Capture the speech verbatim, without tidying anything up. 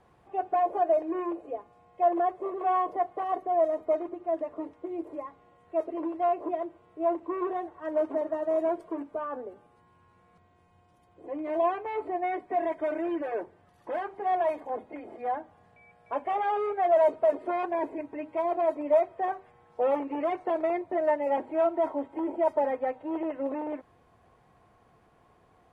¿Qué pasa? Denuncia que el machismo hace parte de las políticas de justicia que privilegian y encubren a los verdaderos culpables. Señalamos en este recorrido contra la injusticia a cada una de las personas implicadas directa o indirectamente en la negación de justicia para Yakiri Rubí.